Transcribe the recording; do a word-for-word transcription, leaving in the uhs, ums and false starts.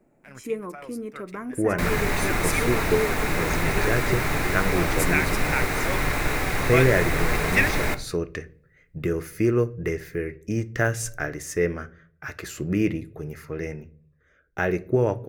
Chieng' okinyi to bang' kuwa na msuko miezi michache tangu uchaguzi. Pele alituonyesha sote, Deofilo De Freitas alisema akisubiri kwenye foleni. Alikuwa wa